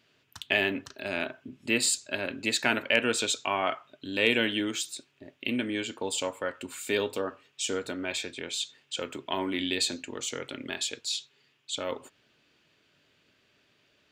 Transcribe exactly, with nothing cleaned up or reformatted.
And uh, this uh, this kind of addresses are later used in the musical software to filter certain messages, so to only listen to a certain message. So